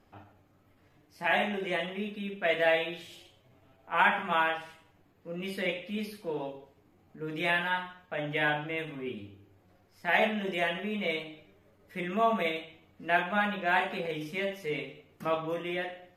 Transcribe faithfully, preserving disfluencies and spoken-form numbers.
साहिर लुधियानवी की पैदाइश आठ मार्च उन्नीस सौ इक्कीस को लुधियाना पंजाब में हुई। साहिर लुधियानवी ने फिल्मों में नगमा निगार की हैसियत से मकबूलियत